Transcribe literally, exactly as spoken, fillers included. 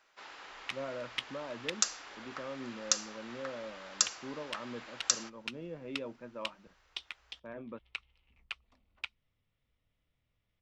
لا لا، في اسمها اديل، ودي كمان مغنيه مشهوره وعملت اكتر من اغنيه هي وكذا واحده، فاهم؟ بس